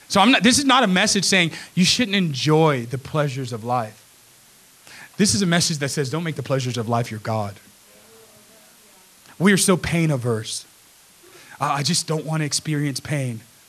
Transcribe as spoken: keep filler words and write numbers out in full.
So I'm not, this is not a message saying you shouldn't enjoy the pleasures of life. This is a message that says don't make the pleasures of life your God. We are so pain averse. Uh, I just don't want to experience pain.